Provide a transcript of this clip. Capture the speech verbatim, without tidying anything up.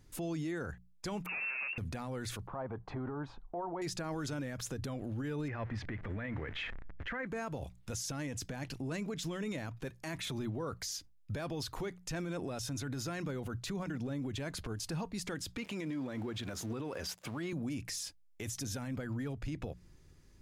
full year. Don't of dollars for private tutors or waste hours on apps that don't really help you speak the language. Try Babbel, the science-backed language learning app that actually works. Babbel's quick ten-minute lessons are designed by over two hundred language experts to help you start speaking a new language in as little as three weeks. It's designed by real people.